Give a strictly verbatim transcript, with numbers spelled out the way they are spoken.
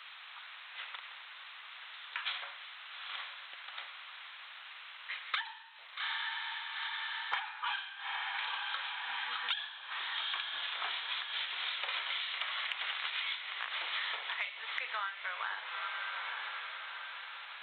Alright, this could go on for a while.